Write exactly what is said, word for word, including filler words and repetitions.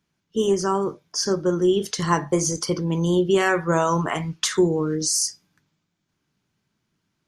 He is also believed to have visited Menevia, Rome and Tours.